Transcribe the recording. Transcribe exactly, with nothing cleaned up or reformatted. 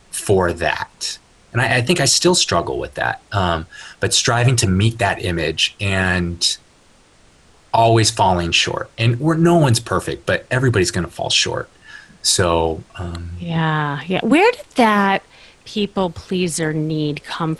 for that. And I, I think I still struggle with that. Um, but striving to meet that image and always falling short. And we're, no one's perfect, but everybody's going to fall short. So, um, yeah, yeah. Where did that people pleaser need come